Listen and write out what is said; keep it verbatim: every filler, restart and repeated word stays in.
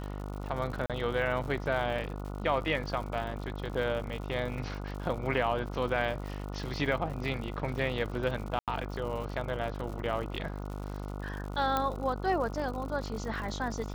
他们可能有的人会在药店上班，就觉得每天很无聊，就坐在熟悉的环境里，空间也不是很大，就相对来说无聊一点。呃，我对我这个工作其实还算是挺